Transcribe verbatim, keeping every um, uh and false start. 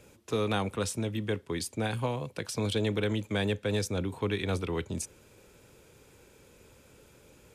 nám klesne výběr pojistného, tak samozřejmě bude mít méně peněz na důchody i na zdravotnictví.